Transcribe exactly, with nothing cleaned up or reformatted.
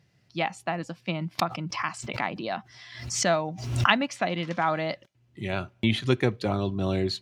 yes, that is a fan-fucking-tastic idea. So I'm excited about it. Yeah. You should look up Donald Miller's